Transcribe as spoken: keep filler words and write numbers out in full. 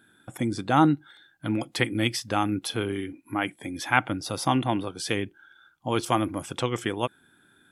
things are done and what techniques are done to make things happen. So sometimes, like I said, I always find with my photography a lot,